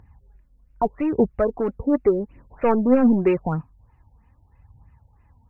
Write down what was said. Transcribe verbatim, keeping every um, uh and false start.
ਅਸੀਂ ਉੱਪਰ ਕੋਠੇ 'ਤੇ ਸੌਂਦੇ ਹੁੰਦੇ ਸਾਂ।